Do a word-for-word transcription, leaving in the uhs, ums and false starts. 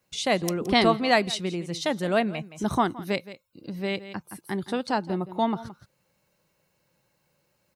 שד, הוא טוב מדי בשבילי, זה שד, זה לא אמת. נכון, ואני חושבת שאת במקום